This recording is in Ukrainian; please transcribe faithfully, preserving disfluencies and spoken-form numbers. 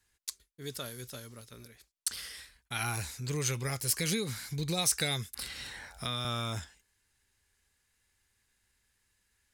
Вітаю, вітаю, брат Андрій. А, друже, брате, скажи, будь ласка, а,